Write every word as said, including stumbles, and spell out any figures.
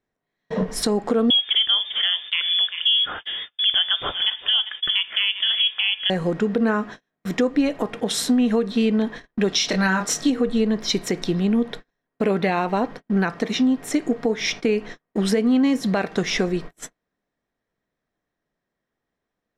Soukromého dubna v době od osmi hodin do čtrnácti hodin třicet minut prodávat na tržnici u pošty Uzeniny z Bartošovic.